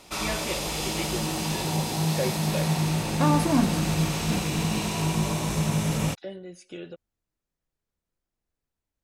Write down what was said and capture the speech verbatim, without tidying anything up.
ああ、そうなんですか。なんですけれど